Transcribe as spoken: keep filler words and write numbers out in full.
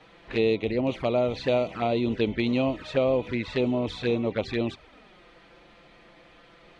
que queríamos falar xa hai un tempiño, xa o fixemos en ocasións